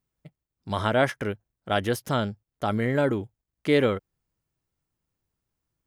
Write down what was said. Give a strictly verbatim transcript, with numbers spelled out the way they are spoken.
Maharashtra, Rajasthan, Tamil Nadu, Kerala